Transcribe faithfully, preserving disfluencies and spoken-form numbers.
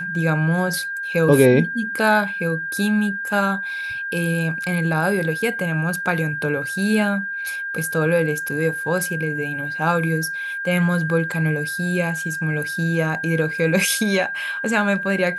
digamos, Ok. geofísica, geoquímica. Eh, en el lado de biología tenemos paleontología, pues todo lo del estudio de fósiles, de dinosaurios. Tenemos volcanología, sismología, hidrogeología. O sea, me podría